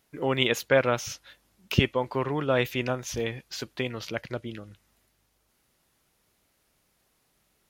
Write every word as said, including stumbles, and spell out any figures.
Oni esperas, ke bonkoruloj finance subtenos la knabinon.